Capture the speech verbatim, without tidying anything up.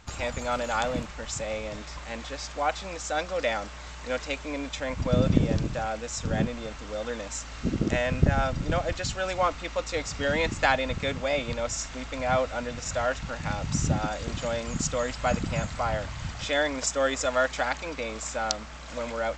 camping on an island per se, and, and just watching the sun go down, you know, taking in the tranquility and uh, the serenity of the wilderness. And, uh, you know, I just really want people to experience that in a good way, you know, sleeping out under the stars perhaps, uh, enjoying stories by the campfire, sharing the stories of our tracking days um, when we're out